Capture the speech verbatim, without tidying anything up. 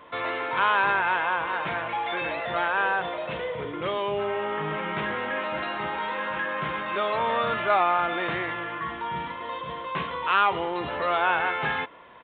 I sit and cry with no, no, darling, I won't cry.